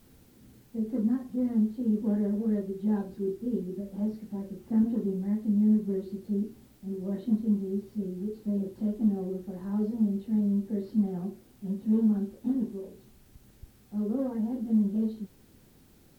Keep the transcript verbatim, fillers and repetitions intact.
They could not guarantee what or where the jobs would be, but asked if I could come to the American University in Washington, D C, which they had taken over for housing and training personnel in three-month intervals. Although I had been engaged